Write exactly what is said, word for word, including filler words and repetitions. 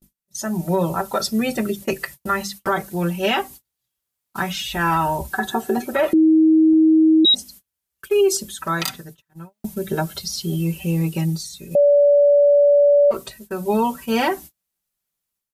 some wool. I've got some reasonably thick, nice bright wool here. I shall cut off a little bit. Please subscribe to the channel. Would love to see you here again soon. Put the wool here.